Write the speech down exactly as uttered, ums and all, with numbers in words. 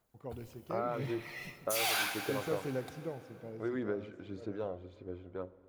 Encore des séquelles. Ah, mais... ah, ça, c'est l'accident, c'est pas la Oui, oui, bah, je, je sais bien, je sais, bah, je sais bien.